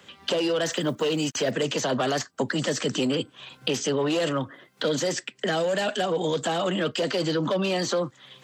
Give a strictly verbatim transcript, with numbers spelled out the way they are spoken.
que hay obras que no pueden iniciar, pero hay que salvar las poquitas que tiene este gobierno. Entonces, la obra, la Bogotá Orinoquía, que desde un comienzo